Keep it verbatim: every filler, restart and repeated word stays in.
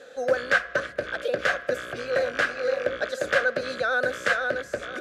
Well, I can't help this feeling. I just wanna be honest, honest.